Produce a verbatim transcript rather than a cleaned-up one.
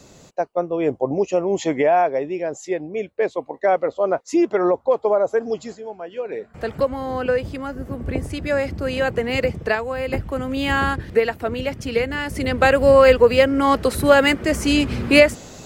está actuando bien, por mucho anuncio que haga y digan cien mil pesos por cada persona, sí, pero los costos van a ser muchísimo mayores. Tal como lo dijimos desde un principio, esto iba a tener estrago en la economía de las familias chilenas, sin embargo el gobierno tosudamente sí y es